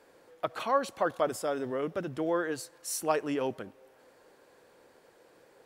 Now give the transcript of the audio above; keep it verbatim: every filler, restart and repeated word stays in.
A car is parked by the side of the road, but the door is slightly open.